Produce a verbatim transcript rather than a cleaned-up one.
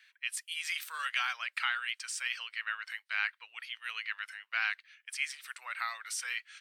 It's easy for a guy like Kyrie to say he'll give everything back, but would he really give everything back? It's easy for Dwight Howard to say,